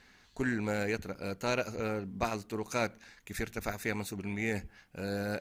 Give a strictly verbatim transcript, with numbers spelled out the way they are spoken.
كل ما يطرأ طارئ بعض الطرقات كيف يرتفع فيها منسوب المياه